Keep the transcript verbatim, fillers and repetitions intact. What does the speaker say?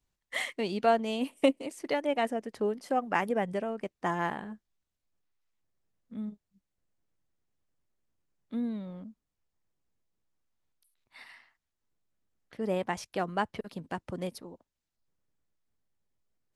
이번에 수련회 가서도 좋은 추억 많이 만들어 오겠다. 음, 음. 그래, 맛있게 엄마표 김밥 보내줘.